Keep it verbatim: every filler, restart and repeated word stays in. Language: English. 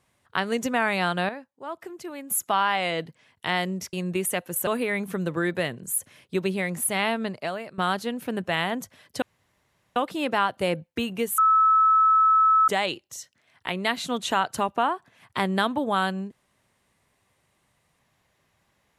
I'm Linda Mariano. Welcome to Inspired. And in this episode, you're hearing from the Rubens. You'll be hearing Sam and Elliot Margin from the band talking about their biggest date, a national chart topper and number one